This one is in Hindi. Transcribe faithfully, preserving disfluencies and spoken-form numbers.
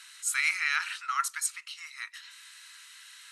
सही है यार, नॉट स्पेसिफिक ही है।